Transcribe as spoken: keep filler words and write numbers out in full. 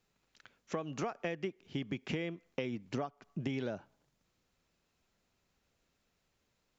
From drug addict, he became a drug dealer.